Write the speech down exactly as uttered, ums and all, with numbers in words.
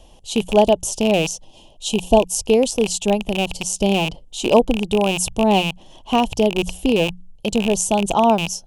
She fled upstairs. She felt scarcely strength enough to stand. She opened the door and sprang, half dead with fear, into her son's arms.